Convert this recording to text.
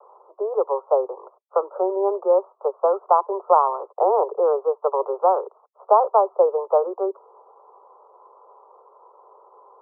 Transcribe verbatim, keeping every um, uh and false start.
Beautiful savings, from premium gifts to show-stopping flowers and irresistible desserts. Start by saving thirty-three